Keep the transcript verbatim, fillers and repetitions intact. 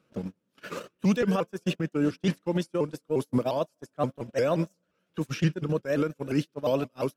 Zudem hat sie sich mit der Justizkommission des Großen Rats des Kantons Bern zu verschiedenen Modellen von Richterwahlen ausgesprochen.